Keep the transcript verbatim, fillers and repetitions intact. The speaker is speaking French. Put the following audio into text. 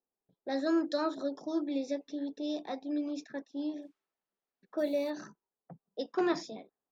La zone dense regroupe les activités administratives, scolaires et commerciales.